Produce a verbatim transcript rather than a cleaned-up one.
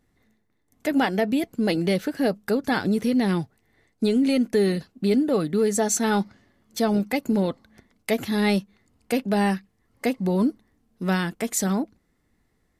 Các bạn đã biết mệnh đề phức hợp cấu tạo như thế nào, những liên từ biến đổi đuôi ra sao trong cách một, cách hai, cách ba, cách bốn và cách sáu.